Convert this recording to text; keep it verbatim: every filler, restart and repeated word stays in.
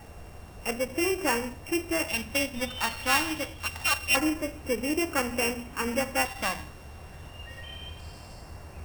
At the same time, Twitter and Facebook are trying to attract audiences to video content on their platform.